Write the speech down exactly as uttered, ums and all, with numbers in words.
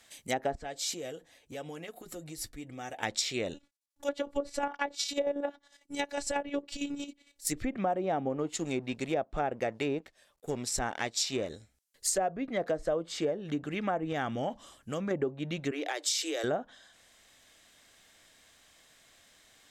Nyaka sa achiel, yamo ne kutho gi spid mar achiel. Kochopo sa achiel nyaka sa ariyo okinyi, spid mar yamo nochung' e digri apar gadek kuom sa achiel. Sa abich nyaka sa auchiel, digri mar yamo nomedo gi digri achiel.